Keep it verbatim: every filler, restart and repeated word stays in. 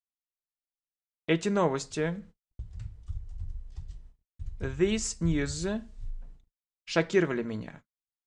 Эти новости, this news, шокировали меня.